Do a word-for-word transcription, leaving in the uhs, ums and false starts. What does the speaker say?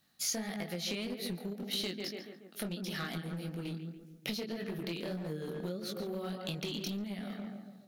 så at hver sjette synkopepatient formentlig har en lungeemboli. Patienterne blev vurderet med Well score, N D dimer